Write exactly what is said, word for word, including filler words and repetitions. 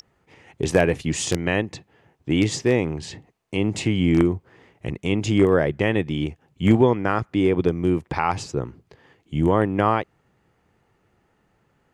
is that if you cement these things into you and into your identity, you will not be able to move past them. You are not